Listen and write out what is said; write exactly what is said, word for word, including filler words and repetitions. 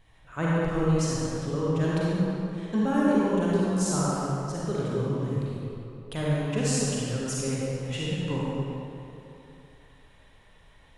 Hide the pony, said the little old gentleman, and by the old gentleman's side sat the little old lady, carrying just such a nosegay as she had brought.